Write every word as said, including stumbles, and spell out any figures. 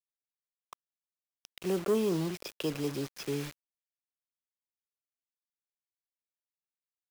любые мультики для детей